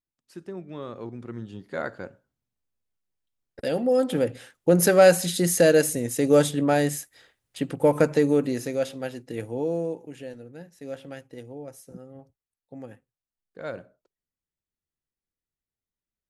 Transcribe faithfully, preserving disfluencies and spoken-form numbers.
Você tem alguma, algum pra me indicar, cara? Tem um monte, velho. Quando você vai assistir série assim, você gosta de mais, tipo, qual categoria? Você gosta mais de terror, o gênero, né? Você gosta mais de terror, ação? Como é? Cara,